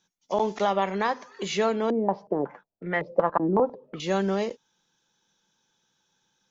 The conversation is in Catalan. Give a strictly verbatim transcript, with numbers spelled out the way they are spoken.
Oncle Bernat, jo no hi he estat; mestre Canut, jo no he...